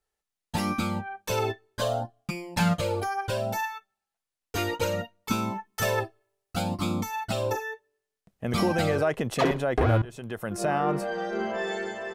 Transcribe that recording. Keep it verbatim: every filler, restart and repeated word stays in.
And the cool thing is I can change, I can audition different sounds.